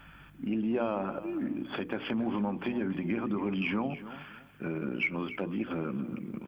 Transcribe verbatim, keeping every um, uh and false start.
Il y a, ça a été assez mouvementé, il y a eu des guerres de religion, euh, je n'ose pas dire... Euh,